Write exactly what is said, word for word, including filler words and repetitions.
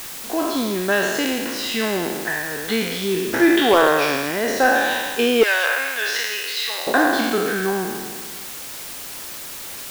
continue ma sélection euh, dédiée plutôt à la jeunesse et euh, une sélection un petit peu plus longue